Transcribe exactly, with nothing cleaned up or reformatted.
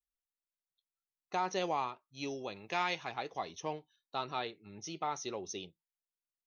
家姐話耀榮街係喺葵涌，但係唔知巴士路線